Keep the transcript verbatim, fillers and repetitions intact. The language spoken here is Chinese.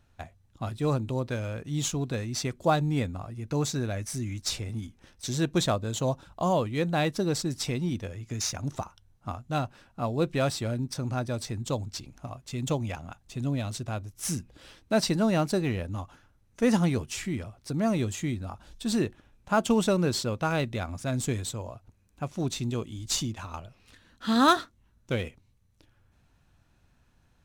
啊，有很多的医书的一些观念啊，也都是来自于钱乙，只是不晓得说哦，原来这个是钱乙的一个想法啊。那啊，我也比较喜欢称他叫钱仲景啊，钱仲阳啊，钱仲阳是他的字。那钱仲阳这个人哦，非常有趣啊，怎么样有趣呢？就是他出生的时候，大概两三岁的时候啊，他父亲就遗弃他了啊。对。